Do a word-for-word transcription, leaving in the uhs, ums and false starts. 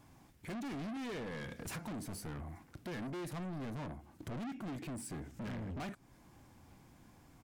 굉장히 의외의 사건이 있었어요. 그때 엔비에이 사무국에서 도미니크 윌킨스, 네. 마이크